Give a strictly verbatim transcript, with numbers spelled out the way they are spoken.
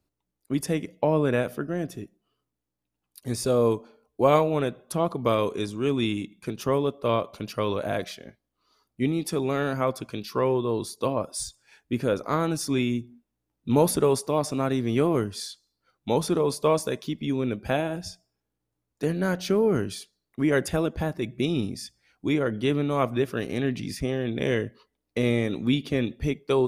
We take all of that for granted. And so what I want to talk about is really control of thought, control of action. You need to learn how to control those thoughts, because honestly, most of those thoughts are not even yours. Most of those thoughts that keep you in the past, they're not yours. We are telepathic beings. We are giving off different energies here and there, and we can pick those